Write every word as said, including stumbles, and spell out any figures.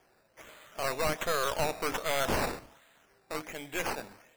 Our writer offers us a condition